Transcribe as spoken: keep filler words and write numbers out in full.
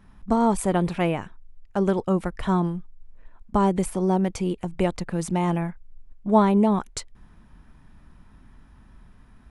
"Bah," said Andrea, a little overcome by the solemnity of Bertuccio's manner. "Why not?"